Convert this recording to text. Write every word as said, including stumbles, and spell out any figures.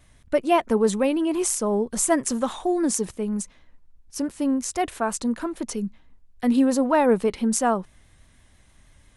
But yet there was reigning in his soul a sense of the wholeness of things, something steadfast and comforting, and he was aware of it himself.